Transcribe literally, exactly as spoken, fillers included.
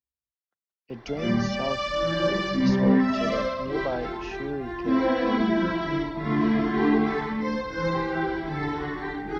It drains southeastward to the nearby Schuylkill.